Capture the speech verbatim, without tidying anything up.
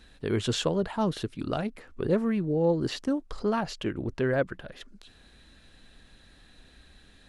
There is a solid house if you like, but every wall is still plastered with their advertisements.